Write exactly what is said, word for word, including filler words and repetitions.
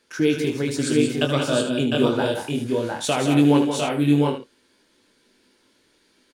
creative racism you've ever heard in your life. In your life. So I really want. So I really want.